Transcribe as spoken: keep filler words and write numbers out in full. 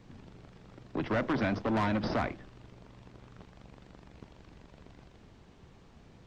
which represents the line of sight.